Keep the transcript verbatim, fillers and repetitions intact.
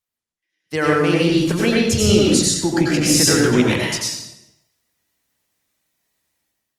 There are maybe three teams who could consider doing it.